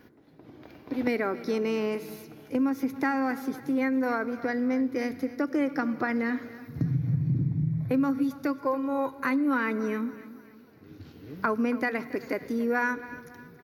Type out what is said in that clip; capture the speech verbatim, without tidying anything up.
Primero, quienes hemos estado asistiendo habitualmente a este toque de campana, hemos visto cómo año a año aumenta la expectativa